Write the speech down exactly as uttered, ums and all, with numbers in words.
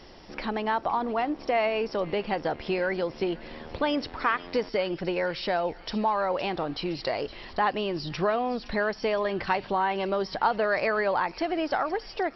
Coming up on Wednesday, so a big heads up here. You'll see planes practicing for the air show tomorrow and on Tuesday. That means drones, parasailing, kite flying, and most other aerial activities are restricted.